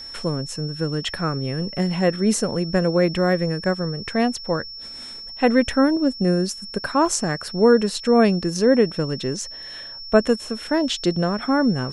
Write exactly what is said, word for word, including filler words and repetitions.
influence in the village commune and had recently been away driving a government transport, had returned with news that the Cossacks were destroying deserted villages, but that the French did not harm them.